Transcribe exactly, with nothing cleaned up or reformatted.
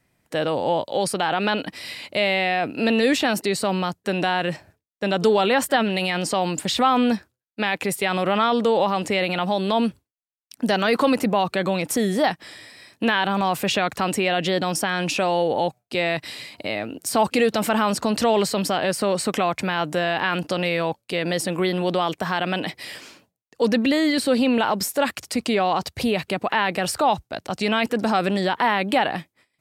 och, och sådär. Men, eh, men nu känns det ju som att den där, den där dåliga stämningen som försvann med Cristiano Ronaldo och hanteringen av honom, den har ju kommit tillbaka gånger tio när han har försökt hantera Jadon Sancho och eh, eh, saker utanför hans kontroll som så, såklart med Anthony och Mason Greenwood och allt det här. Men, och det blir ju så himla abstrakt tycker jag att peka på ägarskapet. Att United behöver nya ägare.